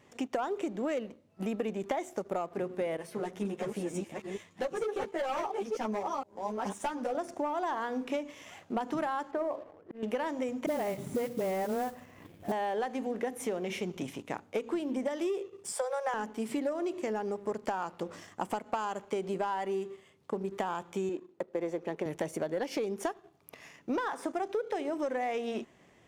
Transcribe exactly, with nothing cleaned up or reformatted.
Ha scritto anche due libri di testo proprio per, sulla chimica fisica. Dopodiché però, diciamo, passando alla scuola ha anche maturato il grande interesse per eh, la divulgazione scientifica e quindi da lì sono nati i filoni che l'hanno portato a far parte di vari comitati, per esempio anche nel Festival della Scienza, ma soprattutto io vorrei